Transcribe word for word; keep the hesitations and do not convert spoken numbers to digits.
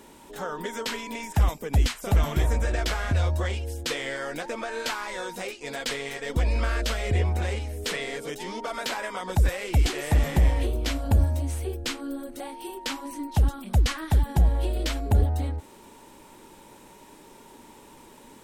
Her misery needs company, so don't listen to the vine of grapes. They're nothing but liars, hating. I bet they wouldn't mind trading places with you by my side in my Mercedes. He do love this, he do love that, he always in trouble. And I heard he nothing but a pimp.